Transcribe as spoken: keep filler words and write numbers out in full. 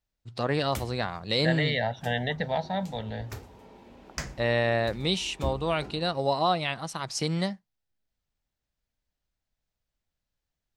بطريقه فظيعه ده لان ليه؟ عشان النت يبقى اصعب ولا ايه؟ آه مش موضوع كده، هو اه يعني اصعب سنه.